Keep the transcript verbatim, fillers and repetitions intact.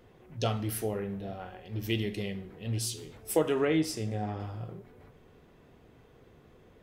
done before in the in the video game industry. For the racing, uh,